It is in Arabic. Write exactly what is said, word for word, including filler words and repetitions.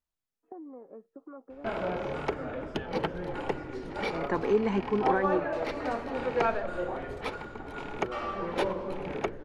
السخنة وكده. طب ايه اللي هيكون قريب؟